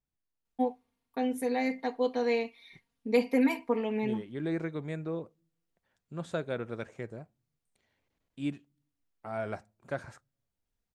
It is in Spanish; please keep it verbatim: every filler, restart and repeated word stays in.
cancelar esta cuota de, de este mes por lo menos. Mire, yo le recomiendo no sacar otra tarjeta, ir a las cajas